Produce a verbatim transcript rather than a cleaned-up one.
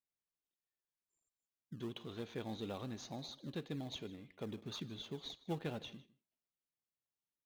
D'autres références de la Renaissance ont été mentionnées comme de possibles sources pour Carracci.